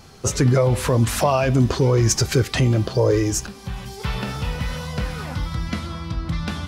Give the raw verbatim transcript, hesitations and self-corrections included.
to go from five employees to fifteen employees.